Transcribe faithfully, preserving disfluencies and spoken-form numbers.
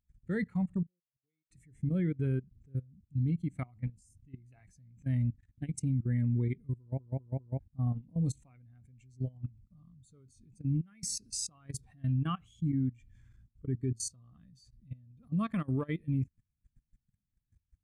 very comfortable. If you're familiar with the, the Namiki Falcon, it's the exact same thing. nineteen gram weight overall, um, almost five and a half inches long. Um, so it's it's a nice size pen, not huge, but a good size. And I'm not going to write any